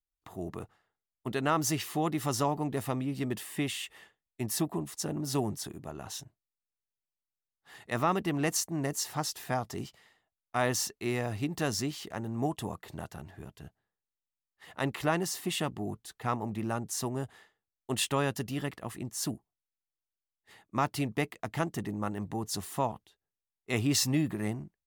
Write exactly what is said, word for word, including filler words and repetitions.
Probe, und er nahm sich vor, die Versorgung der Familie mit Fisch in Zukunft seinem Sohn zu überlassen. Er war mit dem letzten Netz fast fertig, als er hinter sich einen Motor knattern hörte. Ein kleines Fischerboot kam um die Landzunge und steuerte direkt auf ihn zu. Martin Beck erkannte den Mann im Boot sofort. Er hieß Nygren